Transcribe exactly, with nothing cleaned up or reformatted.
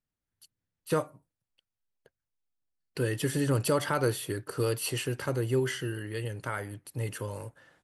交对，就是这种交叉的学科，其实它的优势远远大于那种